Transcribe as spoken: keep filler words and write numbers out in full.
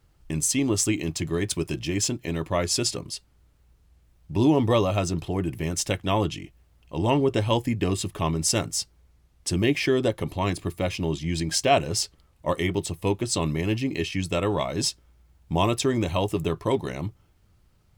and seamlessly integrates with adjacent enterprise systems. Blue Umbrella has employed advanced technology, along with a healthy dose of common sense, to make sure that compliance professionals using Status are able to focus on managing issues that arise, monitoring the health of their program,